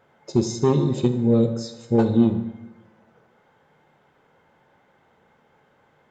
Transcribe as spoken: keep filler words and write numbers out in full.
to see if it works for you.